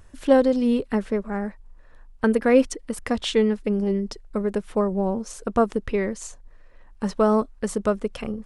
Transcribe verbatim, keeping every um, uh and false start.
Fleur-de-lis everywhere, and the great escutcheon of England over the four walls, above the peers, as well as above the king.